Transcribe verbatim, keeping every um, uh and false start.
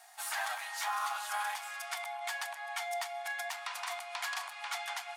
Savage, I was right.